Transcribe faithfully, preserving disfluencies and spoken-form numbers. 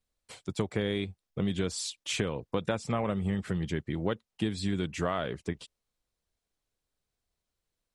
it's okay. Let me just chill. But that's not what I'm hearing from you, J P. What gives you the drive to